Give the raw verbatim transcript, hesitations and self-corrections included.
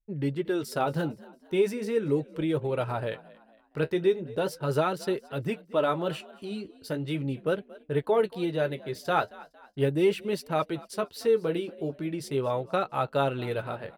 Digital साधन तेजी से लोकप्रिय हो रहा है। प्रतिदिन दस हजार से अधिक परामर्श ई संजीवनी पर रिकॉर्ड किए जाने के साथ यह देश में स्थापित सबसे बड़ी ओपीडी सेवाओं का आकार ले रहा है।